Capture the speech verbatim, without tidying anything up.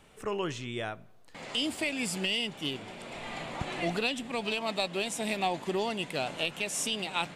Nefrologia. Infelizmente, o grande problema da doença renal crônica é que, assim, a